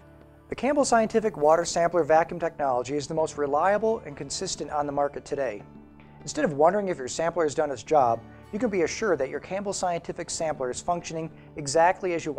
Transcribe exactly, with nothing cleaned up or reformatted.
The Campbell Scientific Water Sampler Vacuum technology is the most reliable and consistent on the market today. Instead of wondering if your sampler has done its job, you can be assured that your Campbell Scientific sampler is functioning exactly as you want.